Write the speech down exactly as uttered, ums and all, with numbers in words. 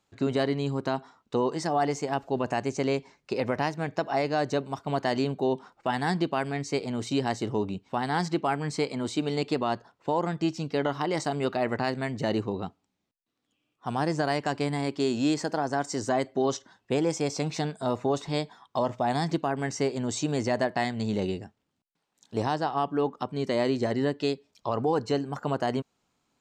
क्यों जारी नहीं होता? तो इस हवाले से आपको बताते चले कि एडवर्टाइजमेंट तब आएगा जब महकमा तालीम को फाइनेंस डिपार्टमेंट से एन ओ सी हासिल होगी। फाइनेंस डिपार्टमेंट से एन ओ सी मिलने के बाद फ़ौरन टीचिंग कैडर हालिया असामियों का एडवर्टाइजमेंट जारी होगा। हमारे ज़राए का कहना है कि ये सत्रह हज़ार से ज़ायद पोस्ट पहले से सेंक्शन पोस्ट है और फाइनेंस डिपार्टमेंट से एन ओ सी में ज़्यादा टाइम नहीं लगेगा। लिहाजा आप लोग अपनी तैयारी जारी रखें और बहुत जल्द महकमा तालीम